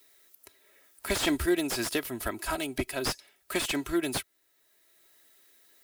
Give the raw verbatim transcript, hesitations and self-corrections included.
Christian prudence is different from cunning because Christian prudence